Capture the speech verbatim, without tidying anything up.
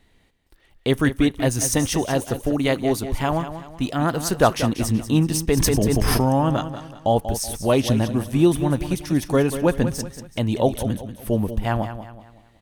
Every bit as essential as the forty-eight Laws of Power, The Art of Seduction is an indispensable primer of persuasion that reveals one of history's greatest weapons and the ultimate form of power.